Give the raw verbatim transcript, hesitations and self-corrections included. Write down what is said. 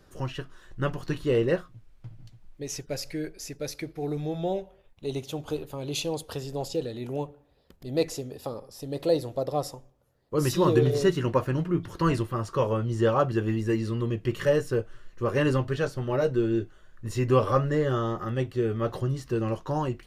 franchir n'importe qui à L R. Mais c'est parce que, c'est parce que pour le moment, l'élection, pré... enfin, l'échéance présidentielle, elle est loin. Mais mec, c'est... Enfin, ces mecs-là, ils ont pas de race. Hein. Ouais, mais si, tu vois, en deux mille dix-sept, euh... ils l'ont pas fait non plus. Pourtant, ils ont fait un score euh, misérable. Ils, avaient, ils ont nommé Pécresse. Tu vois, rien les empêchait à ce moment-là de, d'essayer de ramener un, un mec macroniste dans leur camp. Et puis...